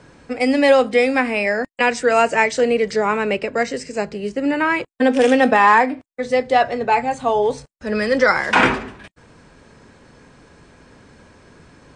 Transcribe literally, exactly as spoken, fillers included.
I'm in the middle of doing my hair, and I just realized I actually need to dry my makeup brushes because I have to use them tonight. I'm going to put them in a bag. They're zipped up and the bag has holes. Put them in the dryer.